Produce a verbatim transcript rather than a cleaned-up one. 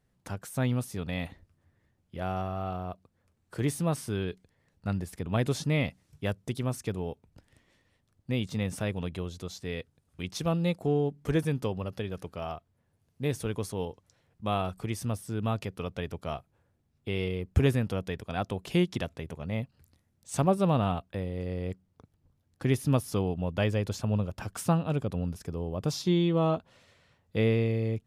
たくさんいますよね。いやー、クリスマスなんですけど、毎年ねやってきますけどね、いちねん最後の行事として一番ねこうプレゼントをもらったりだとかね、それこそまあクリスマスマーケットだったりとか、えー、プレゼントだったりとかね、あとケーキだったりとかね、さまざまな、えー、クリスマスをもう題材としたものがたくさんあるかと思うんですけど、私は、えー、